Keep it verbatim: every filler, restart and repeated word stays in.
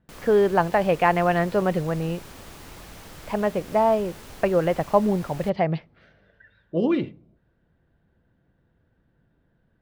คือหลังจากเหตุการณ์ในวันนั้นจนมาถึงวันนี้ไทมาเซกได้ประโยชน์อะไรจากข้อมูลของประเทศไทยไหมอุ้ย